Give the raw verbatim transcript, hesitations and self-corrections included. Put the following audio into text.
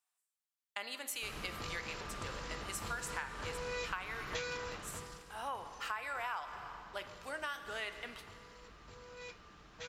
and even see if you're able to do it. And his first hack is hire your weakness. Oh, hire out. Like, we're not good. Impl-